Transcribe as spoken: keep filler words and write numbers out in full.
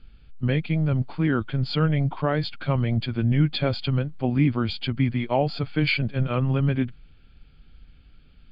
making them clear concerning Christ coming to the New Testament believers to be the all-sufficient and unlimited